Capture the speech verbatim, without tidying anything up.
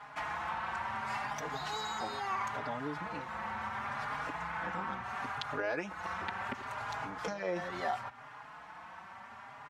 Hold on, use me. Hold on. Ready? Okay. Uh, yeah.